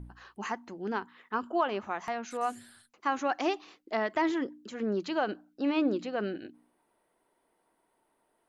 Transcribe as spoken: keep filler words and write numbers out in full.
我还读呢。然后过了一会儿，他又说，他又说，哎，呃，但是就是你这个，因为你这个